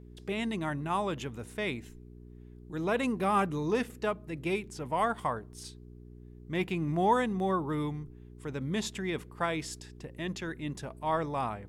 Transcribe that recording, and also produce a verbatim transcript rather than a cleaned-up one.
expanding our knowledge of the faith, we're letting God lift up the gates of our hearts, making more and more room for the mystery of Christ to enter into our lives.